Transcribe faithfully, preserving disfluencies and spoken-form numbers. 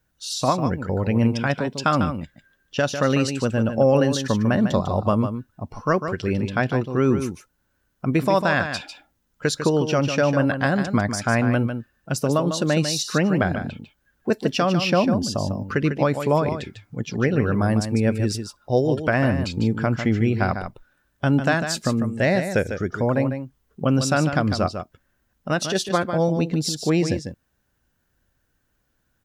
song recording entitled Tongue, just released with an all-instrumental album appropriately entitled Groove. And before that, Chris Cool, John Showman, and Max Heinemann as the Lonesome Ace String Band, with the John Showman song Pretty Boy Floyd, which really reminds me of his old band, New Country Rehab. And that's from their third recording, When the Sun Comes Up. And that's just about all we can squeeze in.